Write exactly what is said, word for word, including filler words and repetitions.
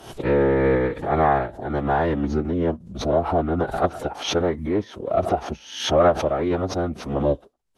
آه، انا انا معايا ميزانيه بصراحه ان انا افتح في شارع الجيش وافتح في الشوارع الفرعيه مثلا في مناطق